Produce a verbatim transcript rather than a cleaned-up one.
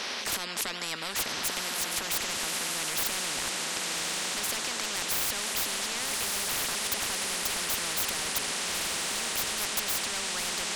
from, from the emotions. And it's first going to come from you understanding that. The second thing that's so key here is you have to have an intentional strategy. You can't just throw random